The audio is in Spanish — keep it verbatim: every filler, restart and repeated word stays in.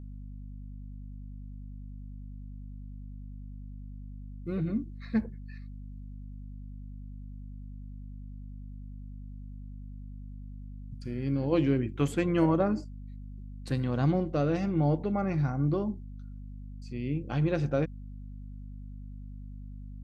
Ujú. Sí, no, yo he visto señoras, señoras montadas en moto manejando. Sí, ay, mira, se está